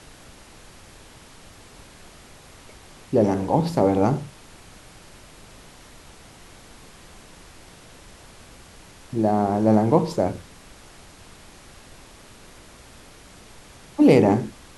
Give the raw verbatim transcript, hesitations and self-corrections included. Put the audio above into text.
La langosta, ¿verdad? La, la langosta. ¿Cuál era?